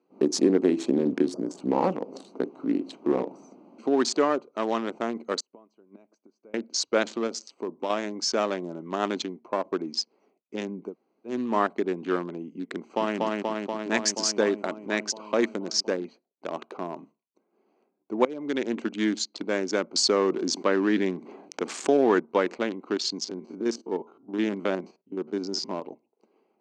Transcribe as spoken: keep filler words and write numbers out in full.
It's innovation in business models that creates growth. Before we start, I want to thank our sponsor, Next Estate, specialists for buying, selling, and managing properties in the Berlin market in Germany. You can find, find, find, find Next Estate at next dash estate dot com. The way I'm going to introduce today's episode is by reading the foreword by Clayton Christensen to this book, Reinvent Your Business Model.